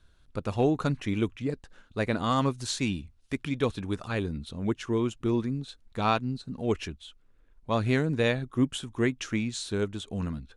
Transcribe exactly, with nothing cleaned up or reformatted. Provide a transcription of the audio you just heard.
but the whole country looked yet like an arm of the sea, thickly dotted with islands, on which rose buildings, gardens, and orchards, while here and there groups of great trees served as ornament.